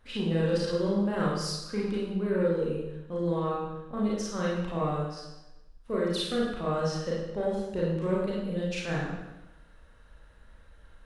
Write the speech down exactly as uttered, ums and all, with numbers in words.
She noticed a little mouse creeping wearily along on its hind paws, for its front paws had both been broken in a trap.